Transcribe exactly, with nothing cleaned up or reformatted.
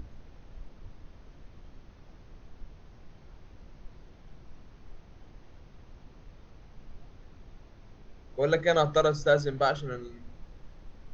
بقول لك انا هضطر استأذن بقى عشان